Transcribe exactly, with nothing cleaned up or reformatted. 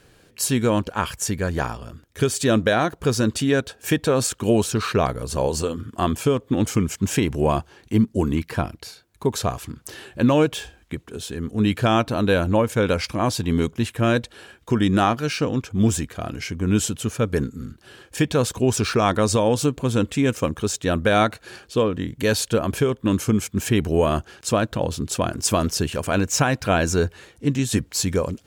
siebziger und achtziger Jahre. Christian Berg präsentiert Fitters große Schlagersause am vierten und fünften Februar im Unikat Cuxhaven. Erneut gibt es im Unikat an der Neufelder Straße die Möglichkeit, kulinarische und musikalische Genüsse zu verbinden. Fitters große Schlagersause, präsentiert von Christian Berg, soll die Gäste am vierten und fünften Februar zweitausendzweiundzwanzig auf eine Zeitreise in die siebziger und